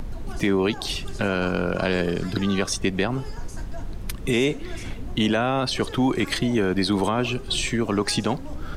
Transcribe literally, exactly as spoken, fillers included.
théorique euh, à la, de l'université de Berne. Et il a surtout écrit euh, des ouvrages sur l'Occident,